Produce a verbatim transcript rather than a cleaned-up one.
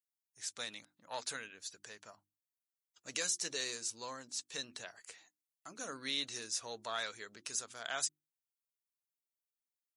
explaining alternatives to PayPal. My guest today is Lawrence Pintak. I'm going to read his whole bio here because if I ask